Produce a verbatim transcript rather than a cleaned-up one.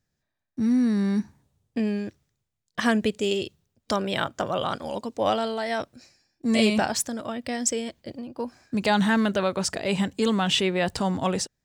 Mm. Mm, hän piti Tomia tavallaan ulkopuolella ja niin. ei päästänyt oikein siihen. Niin kuin. Mikä on hämmentävä, koska eihän ilman Shiv ja Tom olisi